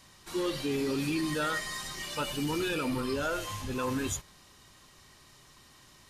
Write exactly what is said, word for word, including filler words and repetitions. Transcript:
de Olinda Patrimonio de la Humanidad de la Unesco.